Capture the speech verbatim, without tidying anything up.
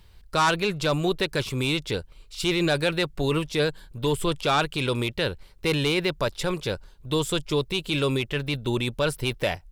कारगिल जम्मू ते कश्मीर च श्रीनगर दे पूरब च दो सौ चार किलोमीटर ते लेह दे पच्छम च दो सौ चौत्ती किलोमीटर दी दूरी पर स्थित ऐ।